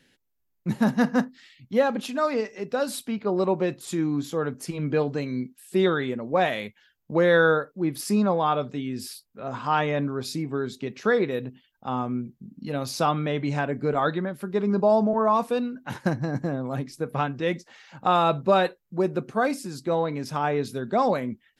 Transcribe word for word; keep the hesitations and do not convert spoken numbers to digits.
Yeah, but you know, it, it does speak a little bit to sort of team building theory in a way, where we've seen a lot of these uh, high-end receivers get traded. Um, you know, some maybe had a good argument for getting the ball more often, like Stephon Diggs. Uh, but with the prices going as high as they're going,